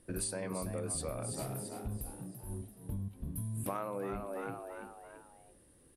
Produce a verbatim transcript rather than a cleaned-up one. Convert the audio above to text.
The same on both sides. Finally,